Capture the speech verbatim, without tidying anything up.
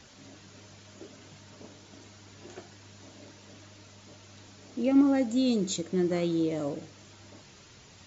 Я младенчик надоел.